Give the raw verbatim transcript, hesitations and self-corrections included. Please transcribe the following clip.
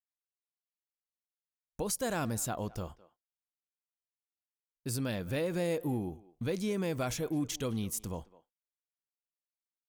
Postaráme sa o to. Sme vé vé ú. Vedieme vaše účtovníctvo.